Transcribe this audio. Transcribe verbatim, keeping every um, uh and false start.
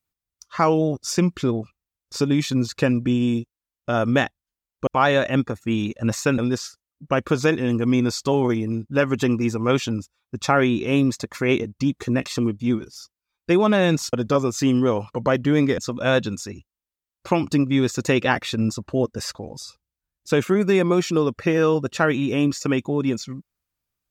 how simple solutions can be uh, met via empathy and a sense of this. By presenting Amina's story and leveraging these emotions, the charity aims to create a deep connection with viewers. They want to inspire, but it doesn't seem real, but by doing it with urgency, prompting viewers to take action and support this cause. So through the emotional appeal, the charity aims to make audience